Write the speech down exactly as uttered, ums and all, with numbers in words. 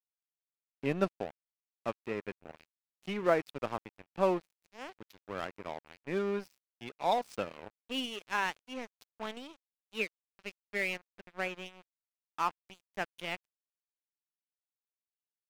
in the form of David Moyes. He writes for the Huffington Post, which is where I get all my news. He also... He, uh, he has twenty years of experience with writing off these subjects.